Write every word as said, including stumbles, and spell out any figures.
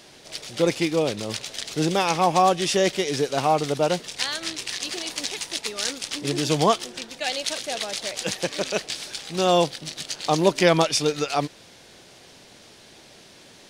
You've got to keep going, though. Does it matter how hard you shake it? Is it the harder the better? Um, you can do some tricks if you want. You can do some what? Have you got any cocktail bar tricks? No. I'm lucky I'm actually... I'm